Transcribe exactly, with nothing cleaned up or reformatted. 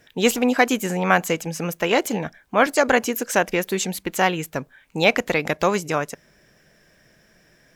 Если вы не хотите заниматься этим самостоятельно, можете обратиться к соответствующим специалистам. Некоторые готовы сделать это.